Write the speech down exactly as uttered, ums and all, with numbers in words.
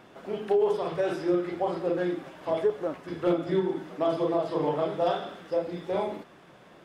com poço artesiano que possa também fazer plantio na sua, na sua localidade, certo? Então,